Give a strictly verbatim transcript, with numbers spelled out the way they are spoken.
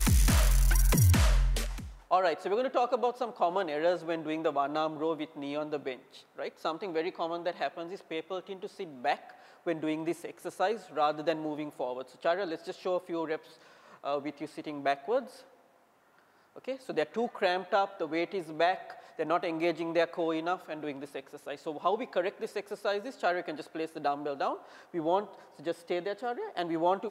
Alright, so we're going to talk about some common errors when doing the one arm row with knee on the bench, right. Something very common that happens is people tend to sit back when doing this exercise rather than moving forward. So Charya, let's just show a few reps uh, with you sitting backwards. Okay, so they're too cramped up, the weight is back, they're not engaging their core enough and doing this exercise. So how we correct this exercise is, Charya can just place the dumbbell down. We want, so just stay there Charya, and we want to